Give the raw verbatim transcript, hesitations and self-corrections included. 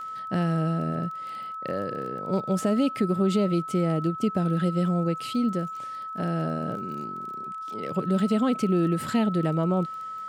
Euh, euh, on, on savait que Groget avait été adopté par le révérend Wakefield. Euh, le révérend était le, le frère de la maman.